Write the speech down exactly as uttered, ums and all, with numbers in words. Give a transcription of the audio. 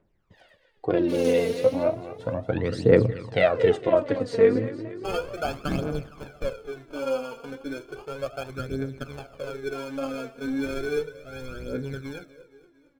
Quelli sono, sono quelli che seguo. E altri sport che segui? No, dai, come ti ho detto, sono andato a vedere l'internazionale di Roma l'altro ieri, eh, lunedì.